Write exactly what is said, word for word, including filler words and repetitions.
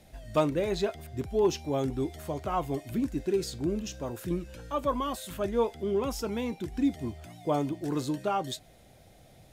Bandeja, depois quando faltavam vinte e três segundos para o fim, Álvaro Masso falhou um lançamento triplo quando o resultado